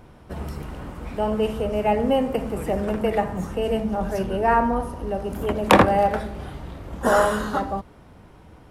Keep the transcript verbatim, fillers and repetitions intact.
donde generalmente, especialmente las mujeres, nos relegamos, lo que tiene que ver con la